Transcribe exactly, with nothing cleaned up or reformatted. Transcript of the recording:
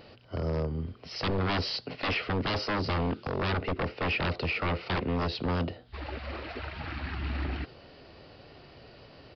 Um, some of us fish from vessels, and a lot of people fish off the shore fighting this mud.